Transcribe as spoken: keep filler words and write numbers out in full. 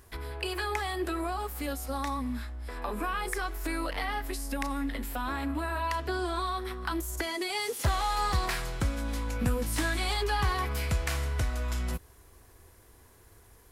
Even when the road feels long, I'll rise up through every storm and find where I belong. I'm standing tall, no turning back.